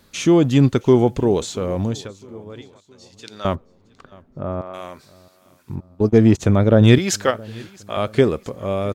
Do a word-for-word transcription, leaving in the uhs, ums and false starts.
Еще один такой вопрос. Мы сейчас говорим относительно благовестия на грани риска. Кэлеб,